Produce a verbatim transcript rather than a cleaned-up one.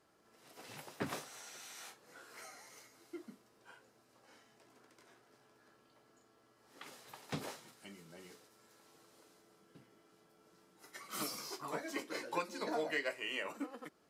こっちの光景が変やわ